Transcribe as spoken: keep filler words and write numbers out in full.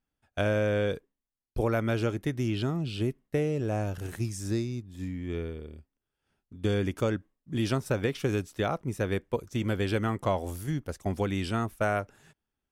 Euh, pour la majorité des gens, j'étais la risée du, euh, de l'école. Les gens savaient que je faisais du théâtre, mais ils savaient pas, ils ne m'avaient jamais encore vu parce qu'on voit les gens faire